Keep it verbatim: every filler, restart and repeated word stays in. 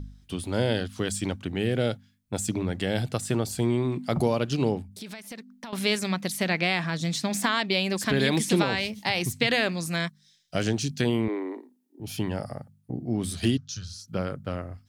né? Foi assim na Primeira, na Segunda Guerra, tá sendo assim agora de novo. Que vai ser talvez uma Terceira Guerra, a gente não sabe ainda o esperemos caminho que isso que vai… É, esperamos, né? A gente tem, enfim, a, os hits da, da,